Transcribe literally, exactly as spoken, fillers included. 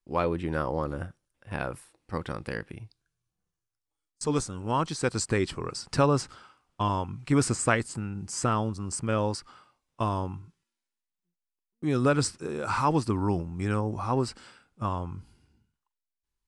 why would you not want to have proton therapy? So listen, why don't you set the stage for us? Tell us, um, give us the sights and sounds and smells. Um, you know, let us. Uh, how was the room? You know, how was, um,